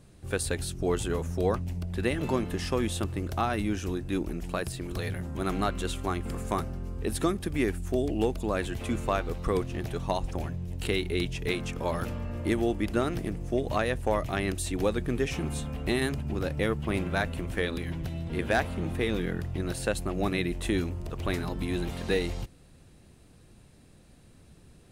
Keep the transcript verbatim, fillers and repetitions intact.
F S X four oh four. Today I'm going to show you something I usually do in Flight Simulator when I'm not just flying for fun. It's going to be a full Localizer two point five approach into Hawthorne, K H H R. It will be done in full I F R I M C weather conditions and with an airplane vacuum failure. A vacuum failure in the Cessna one eighty-two, the plane I'll be using today,